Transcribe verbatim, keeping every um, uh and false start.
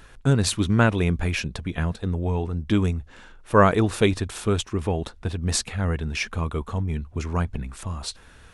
Ernest was madly impatient to be out in the world and doing, for our ill-fated first revolt that had miscarried in the Chicago Commune was ripening fast.